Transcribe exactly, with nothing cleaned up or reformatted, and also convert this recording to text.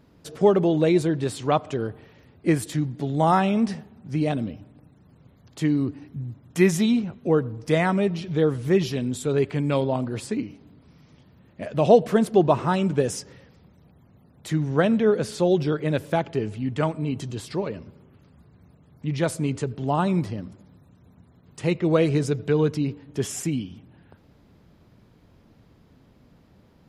This portable laser disruptor is to blind the enemy, to dizzy or damage their vision so they can no longer see. The whole principle behind this, to render a soldier ineffective, you don't need to destroy him. You just need to blind him, take away his ability to see.